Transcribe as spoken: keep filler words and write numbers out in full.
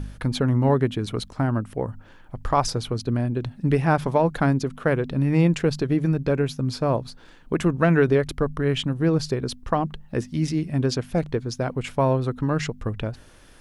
concerning mortgages was clamoured for, a process was demanded in behalf of all kinds of credit and in the interest of even the debtors themselves, which would render the expropriation of real estate as prompt, as easy, and as effective as that which follows a commercial protest.